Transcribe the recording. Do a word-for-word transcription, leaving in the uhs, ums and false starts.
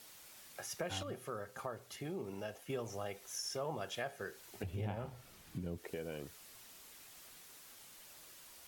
Especially um, for a cartoon, that feels like so much effort, you yeah, know? No kidding.